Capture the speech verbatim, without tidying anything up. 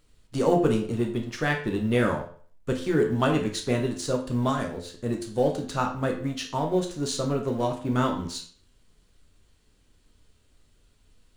The opening, it had been contracted and narrow, but here it might have expanded itself to miles, and its vaulted top might reach almost to the summit of the lofty mountains.